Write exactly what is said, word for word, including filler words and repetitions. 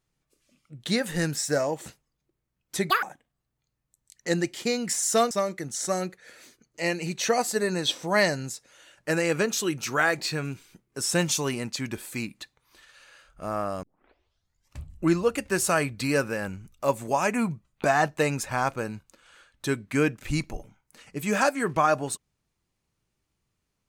give himself to God. And the king sunk, sunk, and sunk, and he trusted in his friends, and they eventually dragged him essentially into defeat. Uh, we look at this idea then of why do bad things happen to good people? If you have your Bibles,